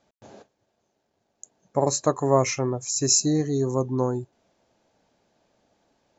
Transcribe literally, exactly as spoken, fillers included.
простоквашино все серии в одной